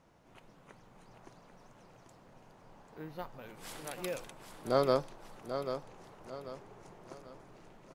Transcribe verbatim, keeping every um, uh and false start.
Who's that move? Is that you? No, no. No, no. No, no. No, no.